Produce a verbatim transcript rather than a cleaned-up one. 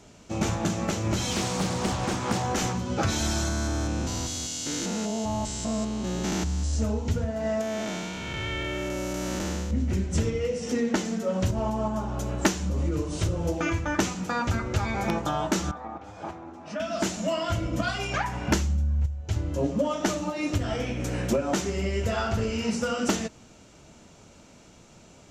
So bad, you can taste it in the heart of your soul. Just one bite, a one lonely night. Well, did I miss the